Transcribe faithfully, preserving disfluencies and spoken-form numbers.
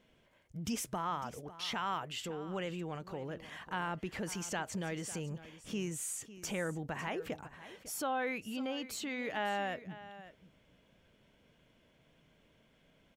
disbarred or charged or whatever you want to call it uh, because he starts noticing his terrible behaviour. So you need to... Uh,